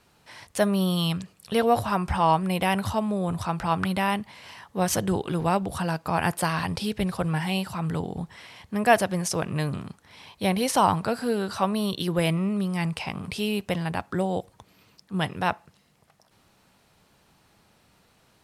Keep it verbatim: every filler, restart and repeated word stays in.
จะมีเรียกว่าความพร้อมในด้านข้อมูลความพร้อมในด้านวัสดุหรือว่าบุคลากรอาจารย์ที่เป็นคนมาให้ความรู้นั่นก็จะเป็นส่วนหนึ่งอย่างที่สองก็คือเขามีอีเวนต์มีงานแข่งที่เป็นระดับโลกเหมือนแบบ